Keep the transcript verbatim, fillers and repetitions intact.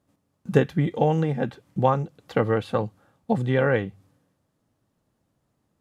that we only had one traversal of the array.